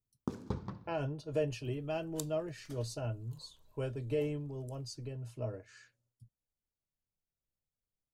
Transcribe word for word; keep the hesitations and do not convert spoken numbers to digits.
And, eventually, man will nourish your sands, where the game will once again flourish.